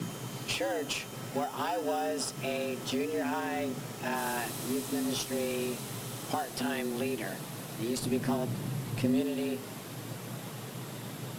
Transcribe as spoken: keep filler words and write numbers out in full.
church where I was a junior high uh, youth ministry part-time leader. It used to be called Community